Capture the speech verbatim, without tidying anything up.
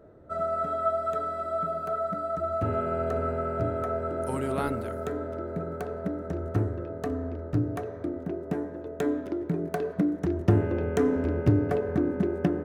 Audiollander.